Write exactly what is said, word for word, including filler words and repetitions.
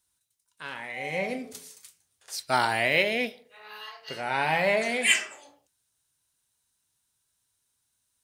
Eins, zwei, drei.